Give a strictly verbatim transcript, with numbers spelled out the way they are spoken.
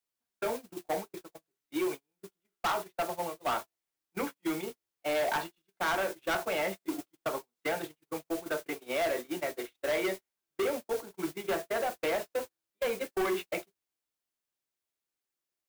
do como que isso aconteceu e do que de fato estava rolando lá. No filme, é, a gente de cara já conhece o que estava acontecendo, a gente vê um pouco da premiere ali, né, da estreia, vê um pouco, inclusive, até da peça, e aí depois é que